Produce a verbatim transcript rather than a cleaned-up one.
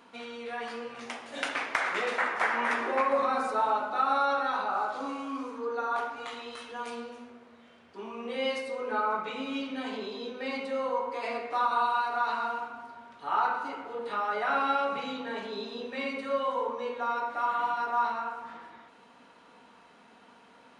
तुमने सुना भी नहीं मैं जो कहता रहा, हाथ उठाया भी नहीं मैं जो मिलाता रहा।